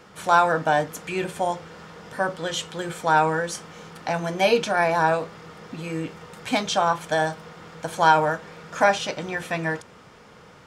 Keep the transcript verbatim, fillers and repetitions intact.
flower buds, beautiful purplish blue flowers, and when they dry out, you pinch off the, the flower, crush it in your finger.